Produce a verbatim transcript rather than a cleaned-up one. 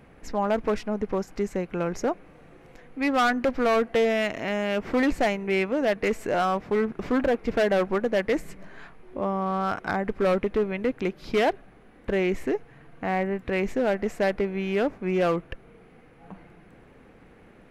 smaller portion of the positive cycle also. We want to plot a, a full sine wave, that is uh, full full rectified output, that is uh, add plot it to window, click here, trace, add trace, what is that, V of V out.